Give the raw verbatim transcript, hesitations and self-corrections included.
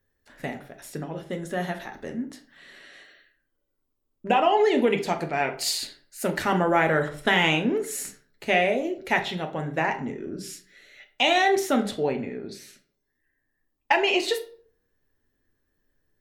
FanFest and all the things that have happened. Not only am I going to talk about some Kamen Rider things, okay, catching up on that news, and some toy news. I mean, it's just,